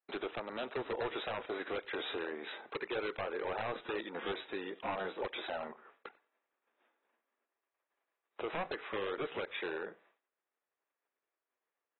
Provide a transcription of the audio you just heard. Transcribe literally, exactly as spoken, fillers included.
to the Fundamentals of Ultrasound Physics lecture series put together by the Ohio State University Honors Ultrasound Group. The topic for this lecture